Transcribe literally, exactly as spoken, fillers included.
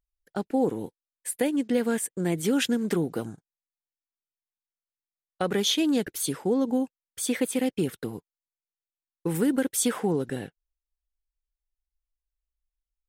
опору, станет для вас надежным другом. Обращение к психологу, психотерапевту. Выбор психолога.